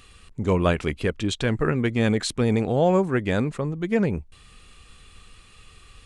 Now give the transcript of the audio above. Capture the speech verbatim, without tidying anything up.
Golightly kept his temper and began explaining all over again from the beginning.